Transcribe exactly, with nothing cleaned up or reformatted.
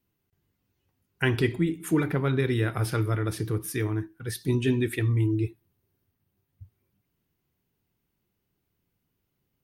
Anche qui fu la cavalleria a salvare la situazione, respingendo i fiamminghi.